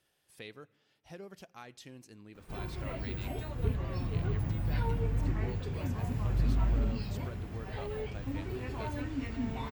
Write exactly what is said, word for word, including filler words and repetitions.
favor, head over to iTunes and leave a five-star rating. Your feedback means the world to us as it helps us grow and spread the word about multifamily investing.